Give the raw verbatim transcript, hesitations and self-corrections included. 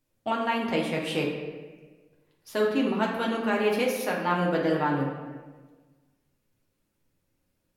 Online થઈ શકશે. સૌથી મહત્વનું કાર્ય છે સરનામું બદલવાનું.